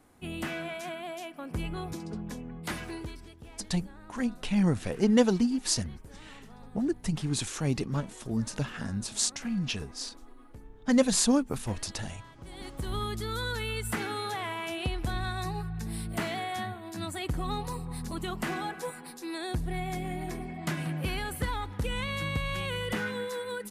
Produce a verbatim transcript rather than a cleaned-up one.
To take great care of it, it never leaves him. One would think he was afraid it might fall into the hands of strangers. I never saw it before today.